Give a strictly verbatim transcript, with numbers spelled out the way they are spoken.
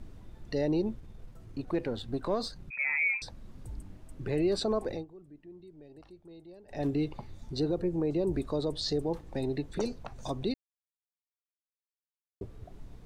than in equators because variation of angle between the magnetic meridian and the geographic meridian because of shape of magnetic field of the